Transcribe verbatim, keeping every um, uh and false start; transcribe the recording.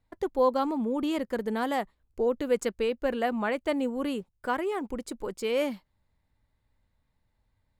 காத்து போகாம மூடியே இருக்கறதுனால, போட்டு வெச்ச பேப்பர்ல மழைத்தண்ணி ஊறி, கரையான் புடிச்சுப் போச்சே...